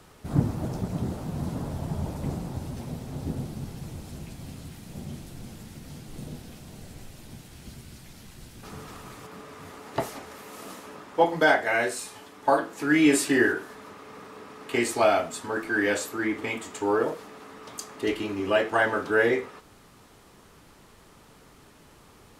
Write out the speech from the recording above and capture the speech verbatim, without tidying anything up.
Welcome back, guys. Part three is here. Case Labs Mercury S three paint tutorial. Taking the light primer gray